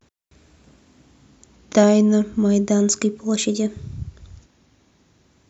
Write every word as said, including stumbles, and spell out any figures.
тайна майданской площади